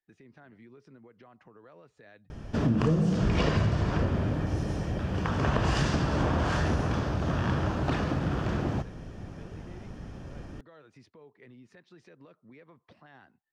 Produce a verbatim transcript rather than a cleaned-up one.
At the same time, if you listen to what John Tortorella said. Regardless, he spoke and he essentially said, look, we have a plan.